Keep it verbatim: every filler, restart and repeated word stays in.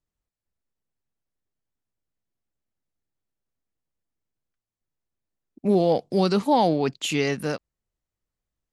我我的话，我觉得